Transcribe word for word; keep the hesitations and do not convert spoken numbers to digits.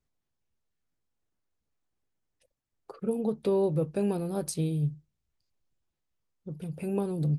그런 것도 몇백만 원 하지. 몇백, 백만 원 넘,